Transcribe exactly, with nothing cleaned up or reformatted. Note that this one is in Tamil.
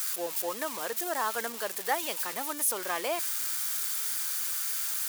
உன் பொண்ணு மருத்துவர் ஆகணும்ங்கிறது தான் என் கனவுன்னு சொல்றாளே.